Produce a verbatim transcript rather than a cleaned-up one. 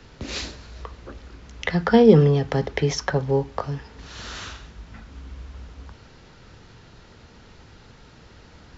Какая у меня подписка в окко?